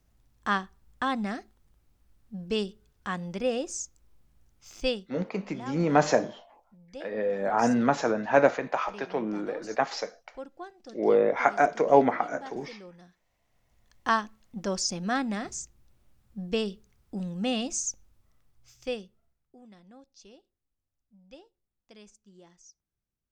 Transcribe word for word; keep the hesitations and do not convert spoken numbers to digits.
A. أنا B. أندريس C. ممكن تديني مثل آه، عن مثلا هدف انت حطيته ل- لنفسك وحققته او ما حققتهوش؟ A. Dos semanas B. Un mes C. Una noche D. Tres días.